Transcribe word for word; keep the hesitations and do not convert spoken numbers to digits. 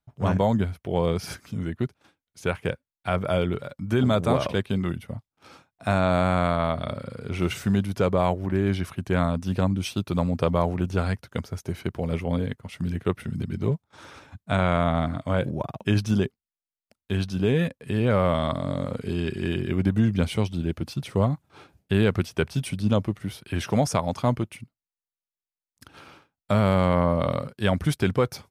ou ouais. un bang pour euh, ceux qui nous écoutent. C'est-à-dire que à, à, le, dès le matin, wow. je claquais une douille, tu vois. Euh, je, je fumais du tabac à rouler, j'ai frité un dix grammes de shit dans mon tabac à rouler direct, comme ça c'était fait pour la journée. Quand je fumais des clopes, je fumais des bédos. Euh, ouais. Wow. Et je dealais. Et je dealais. Et, euh, et, et, et au début, bien sûr, je dealais petit, tu vois. Et petit à petit, tu deals un peu plus. Et je commence à rentrer un peu de thunes. Euh, et en plus, t'es le pote.